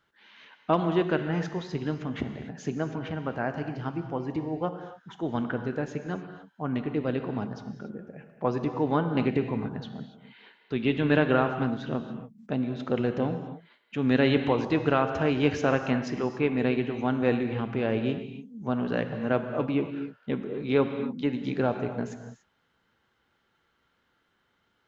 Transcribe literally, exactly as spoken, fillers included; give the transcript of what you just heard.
अब मुझे करना है इसको सिग्नम फंक्शन लेना है। सिग्नम फंक्शन में बताया था कि जहाँ भी पॉजिटिव होगा उसको वन कर देता है सिग्नम, और नेगेटिव वाले को माइनस वन कर देता है। पॉजिटिव को वन, नेगेटिव को माइनस वन। तो ये जो मेरा ग्राफ, मैं दूसरा पेन यूज़ कर लेता हूँ। जो मेरा ये पॉजिटिव ग्राफ था ये सारा कैंसिल होके मेरा ये जो वन वैल्यू यहाँ पे आएगी वन हो जाएगा मेरा। अब ये ये ये, ये, ये ग्राफ देखना